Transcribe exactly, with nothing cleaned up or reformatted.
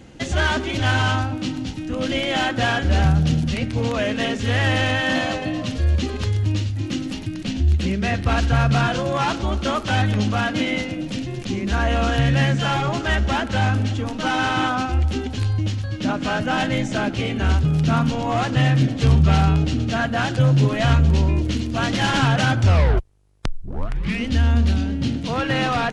Sakina, tulia dada, nikueleze. Nimepata barua kutoka nyumbani inayoeleza umepata mchumba. Tafadhali Sakina, kamuone mchumba. Dada ndugu yangu, fanya haraka. Ole wa